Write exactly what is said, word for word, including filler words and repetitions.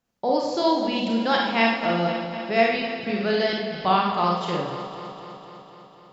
Also, we do not have a very prevalent bar culture.